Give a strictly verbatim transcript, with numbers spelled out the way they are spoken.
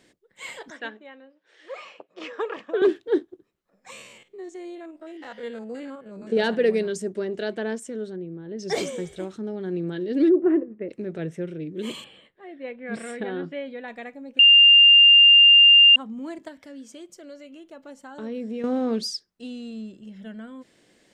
Ancianos. Qué horror. No se dieron cuenta, pero lo bueno, lo bueno. Tía, o sea, pero lo que bueno. no se pueden tratar así a los animales. Es que estáis trabajando con animales, me parece, me parece horrible. Ay, tía, qué horror. O sea... Yo no sé, yo la cara que me quedó. Las muertas que habéis hecho, no sé qué, qué ha pasado. Ay, Dios. Y, y dijeron, no.